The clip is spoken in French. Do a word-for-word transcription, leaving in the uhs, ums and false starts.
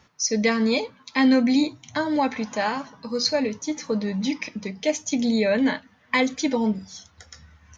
Ce dernier, anobli un mois plus tard, reçoit le titre de duc de Castiglione-Altibrandi.